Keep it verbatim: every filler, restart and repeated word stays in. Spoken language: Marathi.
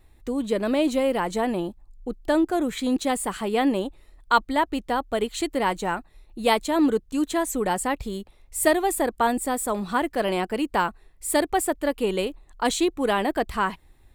तू जनमेजय राजाने उत्तंक ऋषींच्या साहाय्याने आपला पिता परीक्षित राजा याच्या मृत्यूच्या सूडासाठी सर्व सर्पांचा संहार करण्याकरिता सर्पसत्र केले अशी पुराणकथा आहे.